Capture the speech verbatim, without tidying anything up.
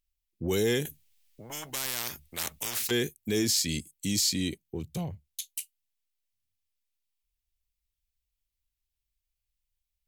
wee gbụba ya na ofe na-esi isi ụtọ.